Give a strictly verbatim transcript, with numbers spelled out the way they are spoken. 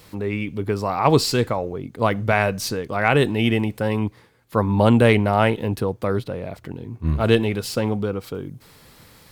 to eat because like I was sick all week, like bad sick. Like I didn't eat anything from Monday night until Thursday afternoon. Mm. I didn't eat a single bit of food.